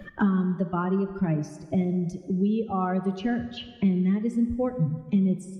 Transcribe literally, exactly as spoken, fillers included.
um, the body of Christ, and we are the church, and that is important, and it's